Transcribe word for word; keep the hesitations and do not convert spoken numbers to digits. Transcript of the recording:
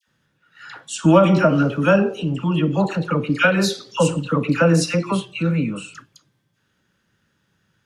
Su hábitat natural incluye bosques tropicales o subtropicales secos y ríos.